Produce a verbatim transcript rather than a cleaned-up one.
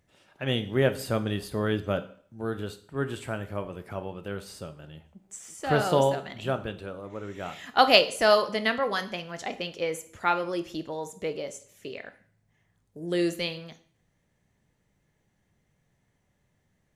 I mean, we have so many stories, but we're just we're just trying to come up with a couple, but there's so many. So, Crystal, so many. Jump into it. What do we got? Okay, so the number one thing, which I think is probably people's biggest fear, losing